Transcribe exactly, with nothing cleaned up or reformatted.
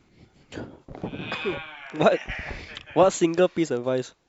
what what single piece of advice